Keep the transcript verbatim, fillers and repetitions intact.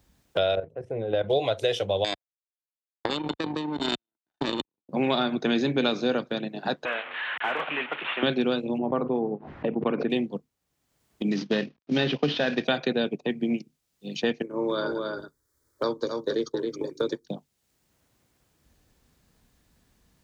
فتحس ان لعبهم هتلاقي شبه بعض. هم كان دايما هم متميزين بالاظهره فعلا يعني. حتى هروح للباك الشمال دلوقتي، هم برضو هيبقوا برازيليين برضو بالنسبه لي. ماشي، خش على الدفاع كده، بتحب مين؟ يعني شايف ان هو هو افضل تاريخ تاريخ الاحتياطي بتاعه.